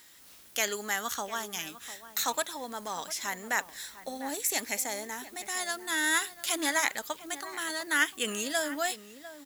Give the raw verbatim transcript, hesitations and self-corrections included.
แกรู้ไหมว่าเขาว่าไงเขาก็โทรมาบอกฉันแบบโอ๊ยเสียงใสๆเลยนะไม่ได้แล้วนะแค่นี้แหละแล้วก็ไม่ต้องมาแล้วนะอย่างนี้เลยเว้ย